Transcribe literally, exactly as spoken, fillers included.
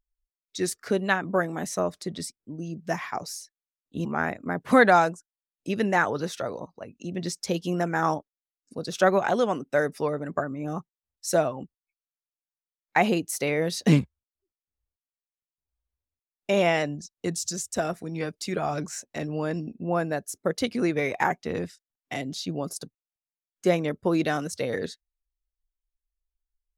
just could not bring myself to just leave the house. You know, my my poor dogs, even that was a struggle. Like even just taking them out was a struggle. I live on the third floor of an apartment, y'all. So I hate stairs. And it's just tough when you have two dogs and one one that's particularly very active and she wants to dang near pull you down the stairs.